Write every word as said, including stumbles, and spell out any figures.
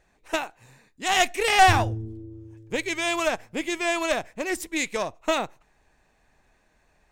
Ha. E aí, Creu? Vem que vem, mulher. Vem que vem, mulher. É nesse pique, ó. Ha.